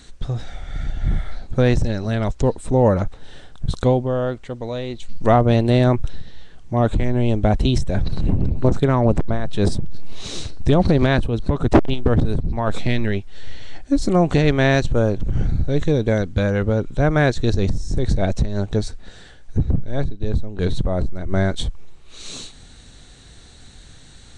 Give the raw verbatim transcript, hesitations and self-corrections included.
place in Atlanta, Florida. There's Goldberg, Triple H, Rob Van Dam, Mark Henry, and Batista. Let's get on with the matches. The opening match was Booker T versus Mark Henry. It's an okay match, but they could have done it better. But that match gets a six out of ten because they actually did some good spots in that match.